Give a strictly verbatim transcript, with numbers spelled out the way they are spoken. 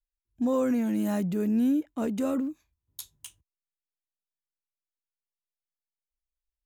Mo rin ìrìn-àjò ní Ọjọ́rú.